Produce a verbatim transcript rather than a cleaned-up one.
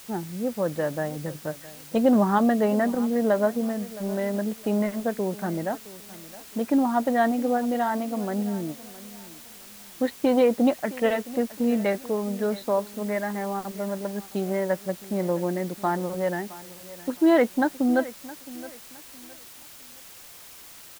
हाँ, ये बहुत ज्यादा है इधर पर। लेकिन वहां मैं गई ना तो मुझे लगा कि मैं, मैं मतलब तीन दिन का टूर था मेरा, लेकिन वहां पे जाने के बाद मेरा आने का मन ही नहीं है। कुछ चीजें इतनी अट्रैक्टिव थी, डेको जो शॉप्स वगैरह है वहां पर, मतलब जो चीजें रख रखी हैं लोगों ने, दुकान वगैरह है उसमें यार, इतना सुंदर।